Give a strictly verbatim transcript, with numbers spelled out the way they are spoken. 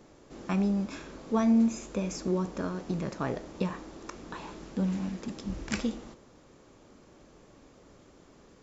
I mean once there's water in the toilet ya !aiya! don't know what I'm thinking okay